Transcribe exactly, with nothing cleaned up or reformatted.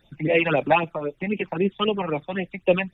posibilidad de ir a la plaza, tiene que salir solo por razones estrictamente